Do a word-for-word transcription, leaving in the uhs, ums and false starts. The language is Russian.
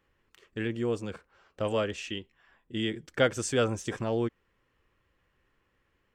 религиозных товарищей, и как это связано с технологией.